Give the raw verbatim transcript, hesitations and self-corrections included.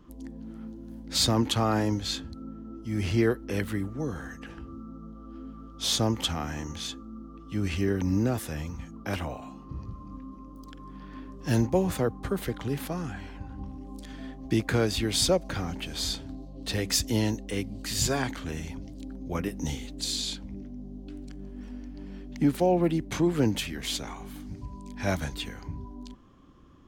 Sometimes you hear every word. Sometimes you hear nothing at all. And both are perfectly fine, because your subconscious takes in exactly what it needs. You've already proven to yourself, haven't you,